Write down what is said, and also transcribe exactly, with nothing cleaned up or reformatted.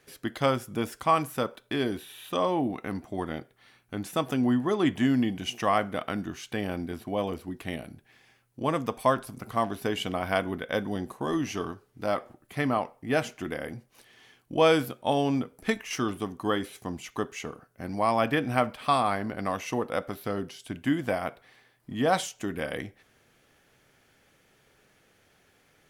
It's because this concept is so important and something we really do need to strive to understand as well as we can. One of the parts of the conversation I had with Edwin Crozier that came out yesterday was on pictures of grace from Scripture. And while I didn't have time in our short episodes to do that yesterday,